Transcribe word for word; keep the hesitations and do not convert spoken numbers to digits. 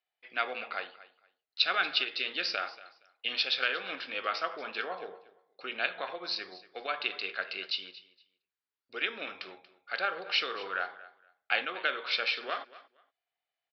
n'ab'omukayi kyaba nikyetegyesa enshashara y'omuntu nebaasa kwongerwaho kurinahikwaho obuzibu obwateteekateekire. Buri muntu hatariho kushorora aine obugabe kushashurwa